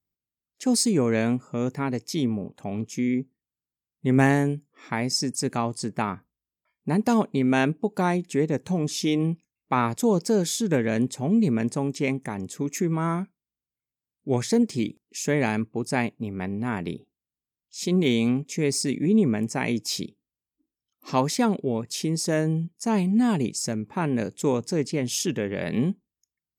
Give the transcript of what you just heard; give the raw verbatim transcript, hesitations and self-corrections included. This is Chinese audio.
就是有人和他的继母同居。你们还是自高自大，难道你们不该觉得痛心，把做这事的人从你们中间赶出去吗？我身体虽然不在你们那里，心灵却是与你们在一起，好像我亲身在那里审判了做这件事的人。